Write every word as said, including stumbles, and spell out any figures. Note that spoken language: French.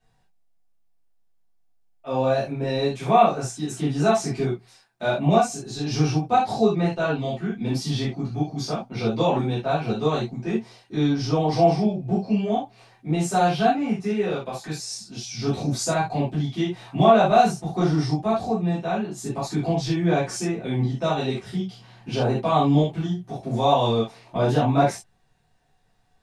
Ouais, mais tu vois, ce qui est ce qui est bizarre, c'est que, heu, moi, c'est je je joue pas trop de métal non plus, même si j'écoute beaucoup ça. J'adore le métal, j'adore écouter. Heu, j'en j'en joue beaucoup moins, mais ça a jamais été, heu, parce que c je trouve ça compliqué. Moi, à la base, pourquoi je joue pas trop de métal, c'est parce que quand j'ai eu accès à une guitare électrique, j'avais pas un ampli pour pouvoir, heu, on va dire max